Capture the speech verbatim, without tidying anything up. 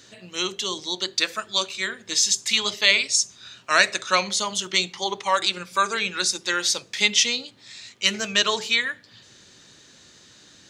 And move to a little bit different look here. This is telophase. All right, the chromosomes are being pulled apart even further. You notice that there is some pinching in the middle here.